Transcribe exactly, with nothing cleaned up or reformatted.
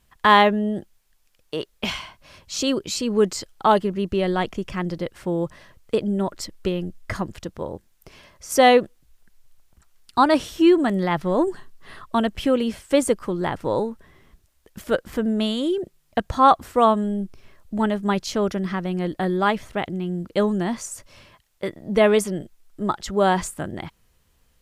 Um, it, she she would arguably be a likely candidate for it not being comfortable. So on a human level, on a purely physical level, for for me, apart from one of my children having a, a life-threatening illness, there isn't much worse than this.